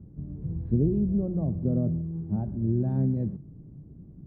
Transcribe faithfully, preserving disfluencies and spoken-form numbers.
Sweden und Novgorod hatten lange